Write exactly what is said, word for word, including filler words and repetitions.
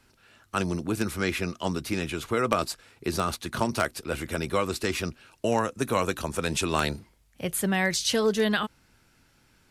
Anyone with information on the teenagers' whereabouts is asked to contact Letterkenny Garda Station or the Garda Confidential line. It's the Marriage Children